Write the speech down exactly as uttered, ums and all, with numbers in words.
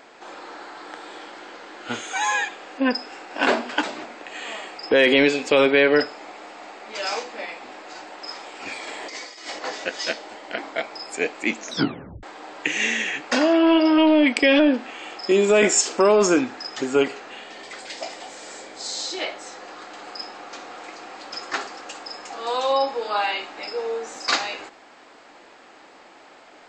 Babe, give me some toilet paper. Yeah, okay. Oh my god. He's like frozen. He's like... Shit. Oh boy. There goes my...